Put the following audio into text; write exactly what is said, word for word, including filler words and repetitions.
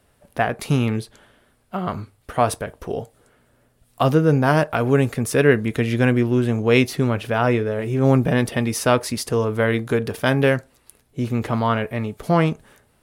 that team's um, prospect pool. Other than that, I wouldn't consider it because you're going to be losing way too much value there. Even when Benintendi sucks, he's still a very good defender. He can come on at any point.